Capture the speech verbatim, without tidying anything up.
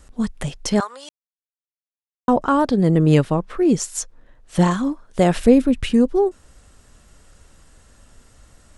What they tell me? Thou art an enemy of our priests, thou, their favorite pupil?